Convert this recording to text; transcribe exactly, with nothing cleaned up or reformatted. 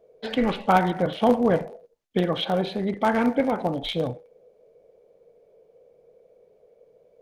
que no es pagui per software, però s'ha de seguir pagant per la connexió.